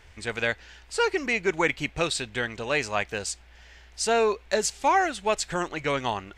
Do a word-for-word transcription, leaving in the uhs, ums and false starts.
over there, so it can be a good way to keep posted during delays like this. So, as far as what's currently going on,